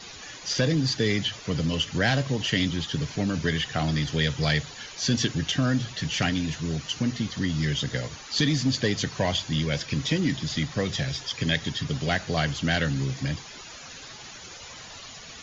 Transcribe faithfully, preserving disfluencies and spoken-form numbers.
setting the stage for the most radical changes to the former British colony's way of life since it returned to Chinese rule twenty-three years ago. Cities and states across the U S continued to see protests connected to the Black Lives Matter movement,